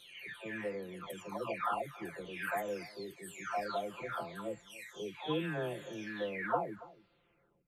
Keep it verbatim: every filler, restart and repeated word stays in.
scendere in qualche modo a cacchio per evitare che si salga altre fanne, e con il like